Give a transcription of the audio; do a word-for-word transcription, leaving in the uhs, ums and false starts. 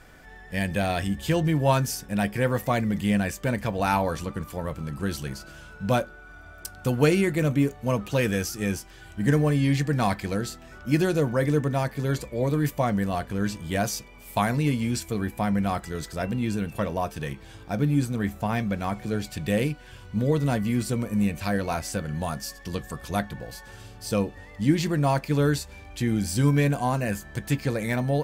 And uh, he killed me once, and I could never find him again. I spent a couple hours looking for him up in the Grizzlies. But the way you're going to be want to play this is you're going to want to use your binoculars. Either the regular binoculars or the refined binoculars. Yes, finally a use for the refined binoculars, because I've been using them quite a lot today. I've been using the refined binoculars today more than I've used them in the entire last seven months to look for collectibles. So use your binoculars to zoom in on a particular animal